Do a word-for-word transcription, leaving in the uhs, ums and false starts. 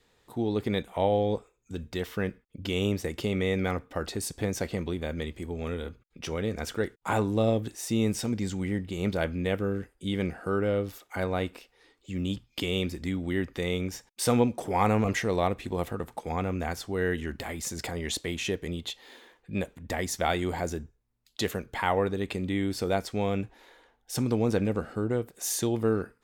cool looking at all the different games that came in, amount of participants. I can't believe that many people wanted to join it. That's great. I loved seeing some of these weird games I've never even heard of. I like unique games that do weird things. Some of them, Quantum. I'm sure a lot of people have heard of Quantum. That's where your dice is kind of your spaceship, and each dice value has a different power that it can do. So that's one. Some of the ones I've never heard of, Silver